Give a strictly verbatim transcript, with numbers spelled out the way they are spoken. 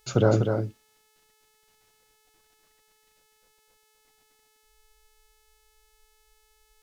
frei.